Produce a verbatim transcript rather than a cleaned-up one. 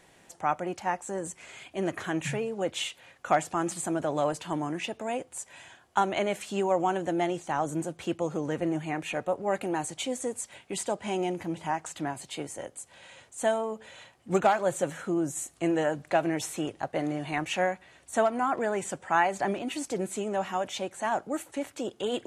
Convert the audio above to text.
Property taxes in the country, which corresponds to some of the lowest home ownership rates. Um, and if you are one of the many thousands of people who live in New Hampshire but work in Massachusetts, you're still paying income tax to Massachusetts. So regardless of who's in the governor's seat up in New Hampshire. So I'm not really surprised. I'm interested in seeing, though, how it shakes out. We're fifty-eight